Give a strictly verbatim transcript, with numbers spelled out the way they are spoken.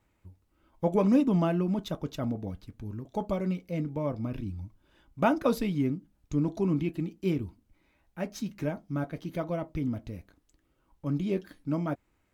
Ogwang' noidho malo mochako chamo boche polo koparo ni en bor mar ring'o. Bang' ka oseyieng' to nokono Ondiek ni ero achikra maka kik agora piny matek. Ondiek nomako